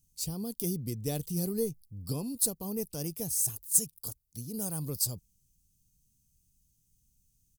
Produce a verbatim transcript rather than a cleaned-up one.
कक्षामा केही विद्यार्थीहरूले गम चपाउने तरिका साँच्चै कति नराम्रो छ।